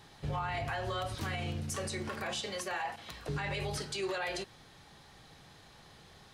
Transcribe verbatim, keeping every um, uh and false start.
Why I love playing sensory percussion is that I'm able to do what I do